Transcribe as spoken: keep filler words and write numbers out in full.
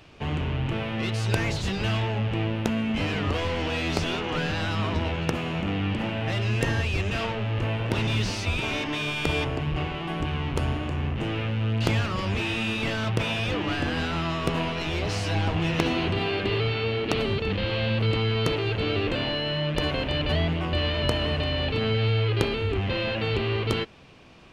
It's nice to know you're always around, and now you know when you see me. Count on me, I'll be around. Yes, I will.